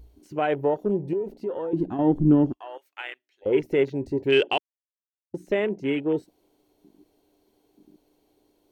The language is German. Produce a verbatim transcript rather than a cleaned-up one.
zwei Wochen dürft ihr euch auch noch auf einen PlayStation-Titel aus San Diego